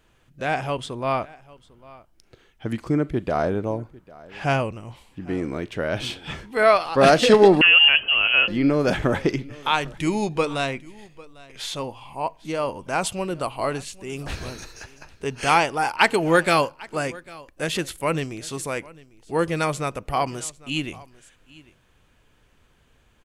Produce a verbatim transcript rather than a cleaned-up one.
That helps a lot. That helps a lot. Have you cleaned up your diet at all? Hell no. You being like trash, bro. Bro, that shit will. You know that, right? I do, but like, it's so hard. Yo, that's one of the hardest things. Like, the diet. Like, I can work out. Like, that shit's fun to me. So it's like, working out's not the problem. It's eating.